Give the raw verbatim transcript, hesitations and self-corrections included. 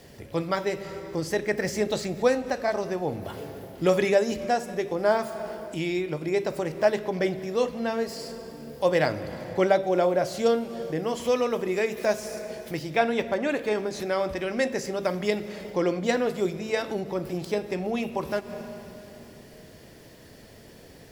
con, más de, con cerca de trescientos cincuenta carros de bomba. Los brigadistas de CONAF y los brigadistas forestales con veintidós naves operando, con la colaboración de no solo los brigadistas mexicanos y españoles que hemos mencionado anteriormente, sino también colombianos y hoy día un contingente muy importante